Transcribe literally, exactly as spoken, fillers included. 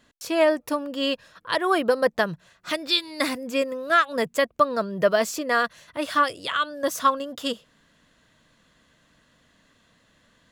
ꯁꯦꯜ ꯊꯨꯝꯒꯤ ꯑꯔꯣꯏꯕ ꯃꯇꯝ ꯍꯟꯖꯤꯟ ꯍꯟꯖꯤꯟ ꯉꯥꯛꯅ ꯆꯠꯄ ꯉꯝꯗꯕ ꯑꯁꯤꯅ ꯑꯩꯍꯥꯛ ꯌꯥꯝꯅ ꯁꯥꯎꯅꯤꯡꯈꯤ ꯫